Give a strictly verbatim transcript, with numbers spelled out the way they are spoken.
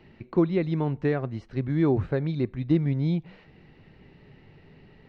colis alimentaires distribués aux familles les plus démunies